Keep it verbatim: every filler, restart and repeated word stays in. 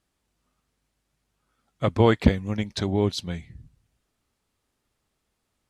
A boy came running towards me.